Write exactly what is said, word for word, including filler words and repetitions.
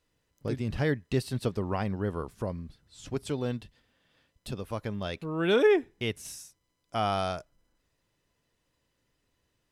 Like the entire distance of the Rhine River from Switzerland to the fucking like. Really? It's uh.